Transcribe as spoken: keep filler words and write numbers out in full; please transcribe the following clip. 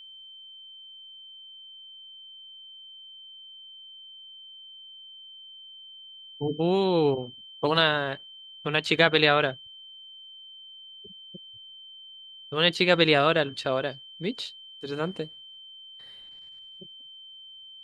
Uh, una, una chica peleadora. Una chica peleadora, luchadora. Mitch, interesante.